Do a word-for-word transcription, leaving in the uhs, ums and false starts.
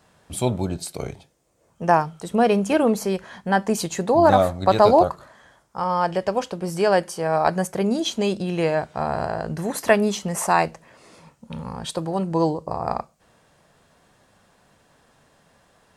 семьсот будет стоить. Да, то есть мы ориентируемся на тысячу долларов, да, потолок, для того, чтобы сделать одностраничный или двухстраничный сайт, чтобы он был